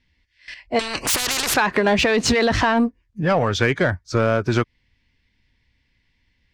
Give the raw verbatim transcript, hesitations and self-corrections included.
Uh, zouden jullie vaker naar zoiets willen gaan? Ja hoor, zeker. Het, uh, het is ook